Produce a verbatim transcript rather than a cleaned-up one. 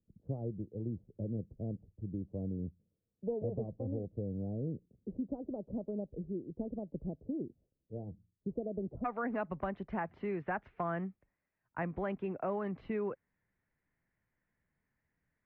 tried to, at least an attempt to be funny well, about the funny, whole thing, right? He talked about covering up, he, he talked about the tattoos. Yeah. He said, I've been covering up a bunch of tattoos. That's fun. I'm blanking oh and two.